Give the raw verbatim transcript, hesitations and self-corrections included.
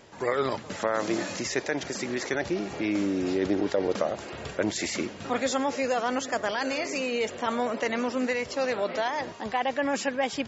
No. Fa vint-i-set anys que estic visquent aquí i he vingut a votar en sí, sí. Porque somos ciudadanos catalanes y estamos, tenemos un derecho de votar. Encara que no serveixi